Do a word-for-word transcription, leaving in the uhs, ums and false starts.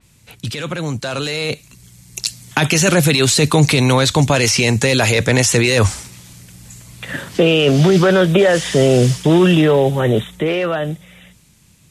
Y quiero preguntarle, ¿a qué se refería usted con que no es compareciente de la J E P en este video? Eh, muy buenos días, eh, Julio, Juan Esteban.